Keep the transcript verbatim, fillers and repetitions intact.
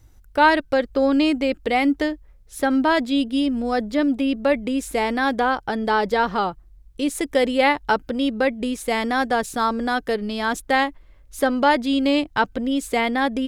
घर परतोने दे परैंत्त, संभाजी गी मुअज्जम दी बड्डी सैना दा अंदाजा हा, इस करियै अपनी बड्डी सैना दा सामना करने आस्तै संभाजी ने अपनी सैना दी